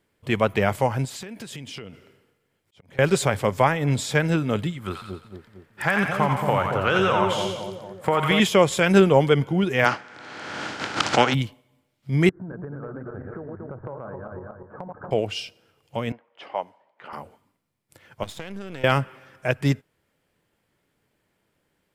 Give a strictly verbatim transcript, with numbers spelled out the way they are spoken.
Det var derfor, han sendte sin søn, som kaldte sig for vejen, sandheden og livet. Han kom for at redde os, for at vise os sandheden om, hvem Gud er. Og i midten af denne redningsaktion, der står der et tomt kors og en tom grav. Og sandheden er, at det